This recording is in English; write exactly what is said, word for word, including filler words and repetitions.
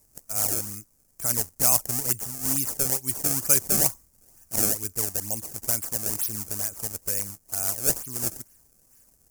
um, kind of dark and edgy to what we've seen so far, uh, with all the monster transformations and that sort of thing. Uh, it looks really